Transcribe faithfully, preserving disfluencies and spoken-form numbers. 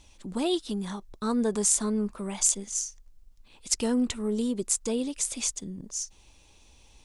waking up under the sun caresses. It's going to relieve its daily existence.